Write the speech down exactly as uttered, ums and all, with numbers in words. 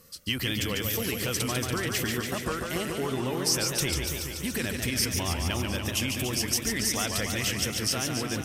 You can enjoy a fully customized bridge for your upper and or lower set of tape. You can have peace of mind knowing that the GeForce Experience Lab technicians have designed more than